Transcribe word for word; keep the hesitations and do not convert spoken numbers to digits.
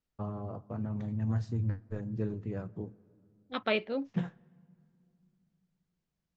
uh, apa namanya masih ganjel di aku. Apa itu?